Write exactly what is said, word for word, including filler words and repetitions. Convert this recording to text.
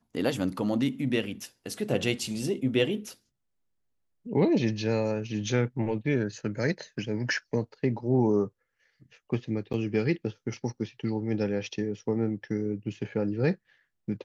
Et là, je viens de commander Uber Eats. Est-ce que tu as déjà utilisé Uber Eats? Ouais, j'ai déjà, j'ai déjà commandé euh, sur Uber Eats. J'avoue que je suis pas un très gros euh, consommateur d'Uber Eats parce que je trouve que c'est toujours mieux d'aller acheter euh, soi-même que de se faire livrer.